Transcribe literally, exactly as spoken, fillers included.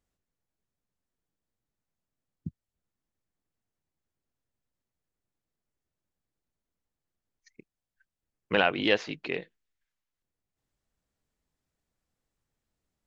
Me la vi, así que